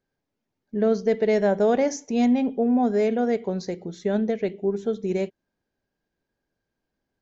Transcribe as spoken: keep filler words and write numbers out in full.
Los depredadores tienen un modelo de consecución de recursos directo.